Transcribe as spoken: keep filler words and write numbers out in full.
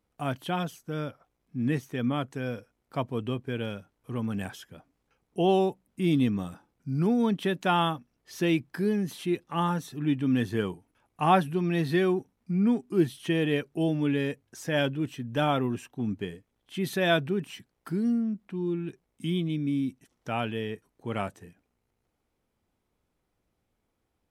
această nestemată capodoperă românească. O inimă, nu înceta să-i cânți și azi lui Dumnezeu. Azi Dumnezeu nu îți cere, omule, să-i aduci daruri scumpe, ci să-i aduci cântul inimii tale curate.